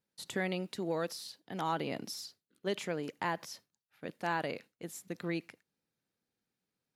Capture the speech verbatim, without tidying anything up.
turning towards an audience, literally at phretare. It's the Greek